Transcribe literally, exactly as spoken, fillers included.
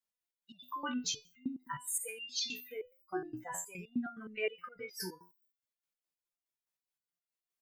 y Curichipín a seis Chifre con el caserino numérico del sur.